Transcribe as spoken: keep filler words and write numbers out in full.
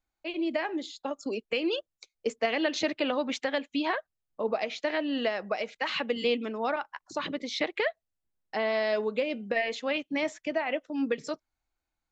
التاني ده مش تسويق، التاني استغل الشركه اللي هو بيشتغل فيها، وبقى يشتغل بقى يفتحها بالليل من ورا صاحبه الشركه. آه وجايب شويه ناس كده عرفهم بالصدفه